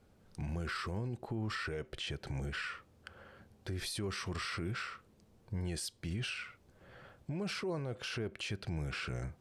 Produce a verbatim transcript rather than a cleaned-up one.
Мышонку шепчет мышь: «Ты все шуршишь? Не спишь?» Мышонок шепчет мыши: